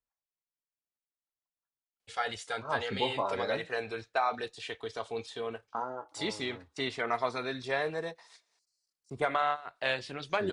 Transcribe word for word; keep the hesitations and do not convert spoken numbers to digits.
i file Ah, si può istantaneamente, magari fare? prendo il tablet, c'è questa funzione. Ah, Sì, sì, ah, sì, c'è una cosa del genere. Si chiama, eh, se non sbaglio, sì.